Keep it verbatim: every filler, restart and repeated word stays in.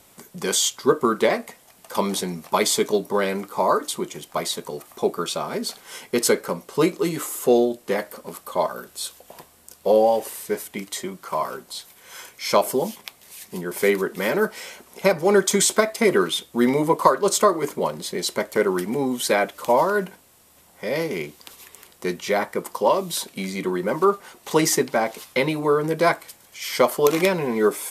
This stripper deck comes in Bicycle brand cards, which is Bicycle poker size. It's a completely full deck of cards, all fifty-two cards. Shuffle them in your favorite manner. Have one or two spectators remove a card. Let's start with one. Say a spectator removes that card. Hey, the Jack of Clubs, easy to remember. Place it back anywhere in the deck. Shuffle it again in your